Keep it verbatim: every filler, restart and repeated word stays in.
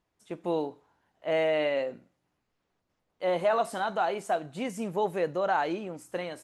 Tipo, é, é relacionado aí, sabe? Desenvolvedor aí, uns trem